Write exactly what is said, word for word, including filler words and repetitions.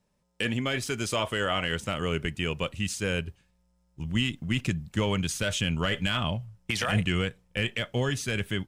and he might have said this off air, on air. It's not really a big deal, but he said we we could go into session right now. He's right. And do it. Or he said if it